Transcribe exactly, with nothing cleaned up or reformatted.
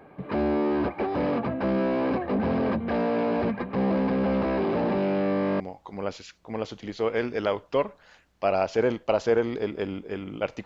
como, como las, como las utilizó el, el autor para hacer el, para hacer el, el, el, el artículo